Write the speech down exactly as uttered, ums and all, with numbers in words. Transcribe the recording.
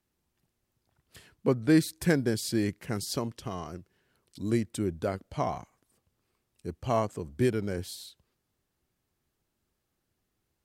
But this tendency can sometimes lead to a dark path, a path of bitterness,